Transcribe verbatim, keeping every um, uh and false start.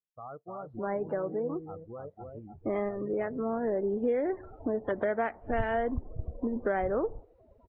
my building, and we have him already here with a bareback pad and bridle.